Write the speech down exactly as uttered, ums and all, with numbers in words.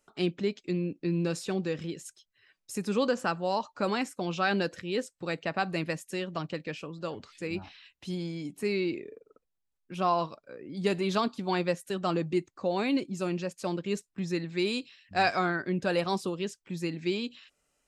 implique une, une notion de risque. C'est toujours de savoir comment est-ce qu'on gère notre risque pour être capable d'investir dans quelque chose d'autre, tu sais. Puis, tu sais, genre, il y a des gens qui vont investir dans le Bitcoin, ils ont une gestion de risque plus élevée, euh, un, une tolérance au risque plus élevée.